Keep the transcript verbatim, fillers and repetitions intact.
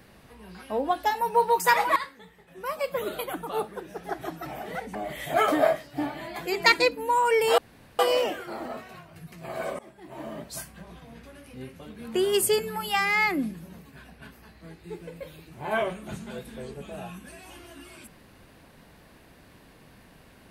Oh, wag kang mabubuksan mo. Bakit ang ginawa? Itakip mo ulit. Tiisin mo yan.